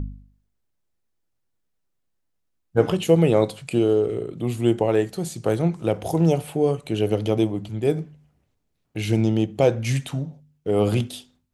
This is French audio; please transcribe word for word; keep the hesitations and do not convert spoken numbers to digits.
Mais après, tu vois, moi, il y a un truc euh, dont je voulais parler avec toi, c'est par exemple, la première fois que j'avais regardé Walking Dead, je n'aimais pas du tout euh, Rick.